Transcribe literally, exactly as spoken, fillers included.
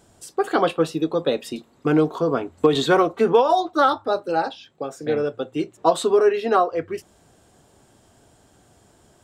Vai ficar mais parecida com a Pepsi, mas não correu bem. Depois eles tiveram que voltar para trás, com a senhora da Patite, ao sabor original. É por isso